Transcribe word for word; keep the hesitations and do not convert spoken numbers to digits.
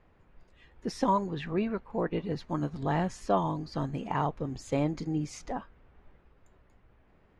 The song was re-recorded as one of the last songs on the album "Sandinista!".